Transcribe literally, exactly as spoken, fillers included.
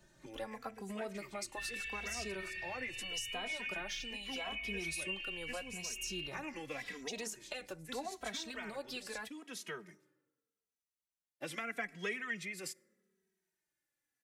Прямо как в модных московских квартирах, местами украшенные яркими рисунками в этно-стиле. Через этот дом прошли многие города.